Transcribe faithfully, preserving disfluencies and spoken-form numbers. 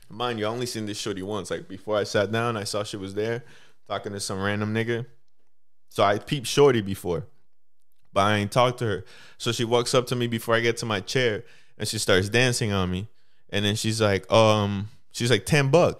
Mind you, I only seen this shorty once. Like, before I sat down, I saw she was there talking to some random nigga. So I peeped shorty before, but I ain't talked to her. So she walks up to me before I get to my chair, and she starts dancing on me. And then she's like, um, she's like, ten bucks.